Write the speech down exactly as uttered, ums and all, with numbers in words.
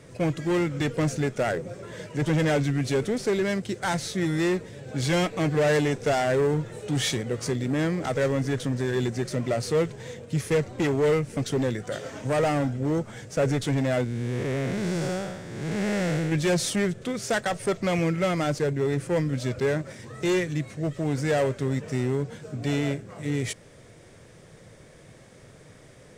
contrôle dépenses l'État. Le directeur général du budget, c'est lui-même qui assure gens employés l'État touchés. Donc c'est lui-même, à travers une direction, la direction de la solde, qui fait payroll fonctionnaire l'État. Voilà en gros sa direction générale. Le budget suit tout ça qu'a fait dans le monde en matière de réforme budgétaire et lui proposer à l'autorité des